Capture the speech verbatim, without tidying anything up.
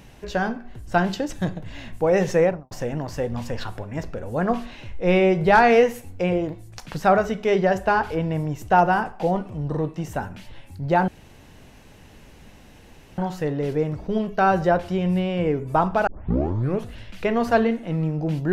Chan Sánchez, puede ser, no sé, no sé, no sé japonés, pero bueno, eh, ya es, eh, pues ahora sí que ya está enemistada con Ruti-san, ya no se le ven juntas, ya tiene, van para que no salen en ningún blog.